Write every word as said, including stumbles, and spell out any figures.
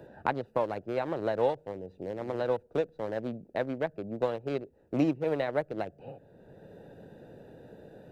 I just felt like, yeah, I'm going to let off on this, man. I'm going to let off clips on every every record. You're going to hear, leave hearing that record like, damn.